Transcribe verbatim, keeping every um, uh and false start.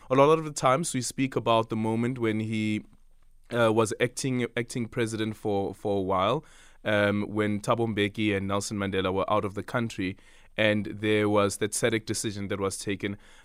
A lot of the times we speak about the moment when he uh, was acting acting president for, for a while, um, when Thabo Mbeki and Nelson Mandela were out of the country, and there was that S A D C decision that was taken.